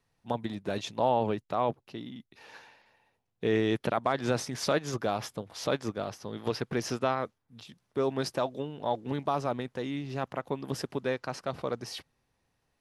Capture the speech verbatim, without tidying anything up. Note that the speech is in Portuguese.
uma habilidade nova e tal, porque é, trabalhos assim só desgastam, só desgastam. E você precisa de pelo menos ter algum, algum embasamento aí já para quando você puder cascar fora desse tipo.